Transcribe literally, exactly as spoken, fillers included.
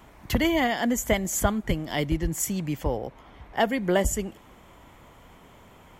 Today I understand something I didn't see before. Every blessing